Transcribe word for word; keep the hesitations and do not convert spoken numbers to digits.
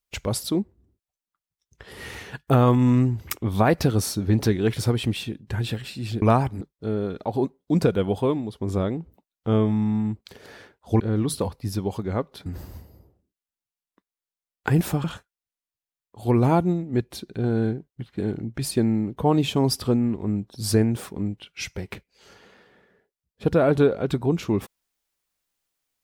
Spaß zu. Ähm, weiteres Wintergericht, das habe ich mich, da hatte ich ja richtig geladen, äh, auch un- unter der Woche, muss man sagen. Ähm, Lust auch diese Woche gehabt. Einfach Rouladen mit, äh, mit äh, ein bisschen Cornichons drin und Senf und Speck. Ich hatte alte, alte Grundschul